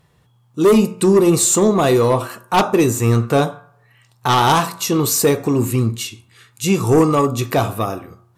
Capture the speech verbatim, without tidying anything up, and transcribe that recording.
Leitura em Som Maior apresenta A Arte no Século vinte, de Ronald de Carvalho.